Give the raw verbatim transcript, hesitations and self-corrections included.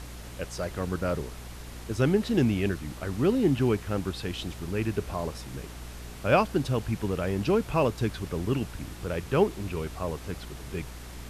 at psych armor dot org. As I mentioned in the interview, I really enjoy conversations related to policymaking. I often tell people that I enjoy politics with a little p, but I don't enjoy politics with a big P.